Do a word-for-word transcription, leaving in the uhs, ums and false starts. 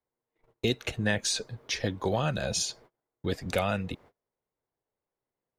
It connects Chaguanas with Gondi.